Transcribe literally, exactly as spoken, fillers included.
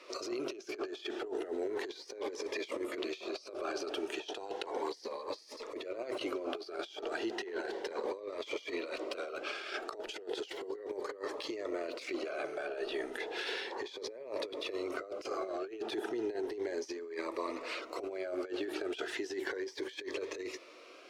Az intézkedési programunk és szervezet és működési szabályzatunk is tartalmazza azt, hogy a lelki gondozással, a hitélettel, a vallásos élettel kapcsolatos programokra kiemelt figyelemmel legyünk, és az ellátottjainkat a létük minden dimenziójában komolyan vegyük, nem csak fizikai szükségleteik